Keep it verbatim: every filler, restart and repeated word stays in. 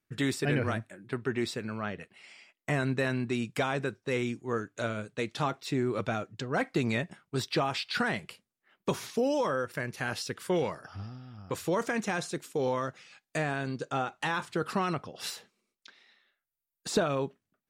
produce it and write him. to produce it and write it. And then the guy that they were uh, they talked to about directing it was Josh Trank before Fantastic Four, ah. before Fantastic Four, and uh, after Chronicles. So